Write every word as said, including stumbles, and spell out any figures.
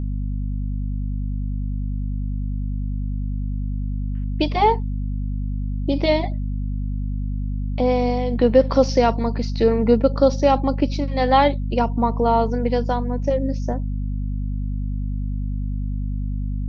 Bir de bir de eee, göbek kası yapmak istiyorum. Göbek kası yapmak için neler yapmak lazım? Biraz anlatır mısın?